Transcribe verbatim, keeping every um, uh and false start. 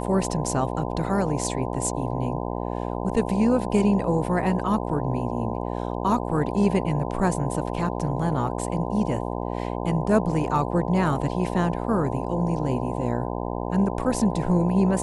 forced himself up to Harley Street this evening, with a view of getting over an awkward meeting, awkward even in the presence of Captain Lennox and Edith, and doubly awkward now that he found her the only lady there, and the person to whom he must